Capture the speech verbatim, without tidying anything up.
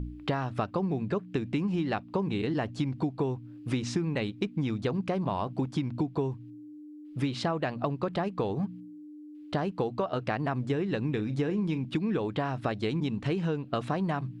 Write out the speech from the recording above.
Ra và có nguồn gốc từ tiếng Hy Lạp có nghĩa là chim cu cô, vì xương này ít nhiều giống cái mỏ của chim cu cô. Vì sao đàn ông có trái cổ? Trái cổ có ở cả nam giới lẫn nữ giới nhưng chúng lộ ra và dễ nhìn thấy hơn ở phái nam.